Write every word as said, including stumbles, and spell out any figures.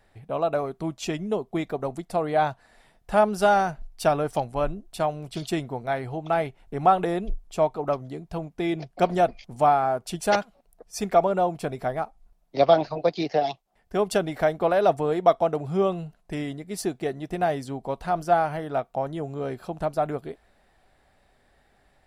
đó là đại hội tu chính nội quy cộng đồng Victoria, tham gia trả lời phỏng vấn trong chương trình của ngày hôm nay để mang đến cho cộng đồng những thông tin cập nhật và chính xác. Xin cảm ơn ông Trần Đình Khánh ạ. Dạ vâng, không có chi thưa anh. Thưa ông Trần Đình Khánh, có lẽ là với bà con đồng hương thì những cái sự kiện như thế này dù có tham gia hay là có nhiều người không tham gia được ấy,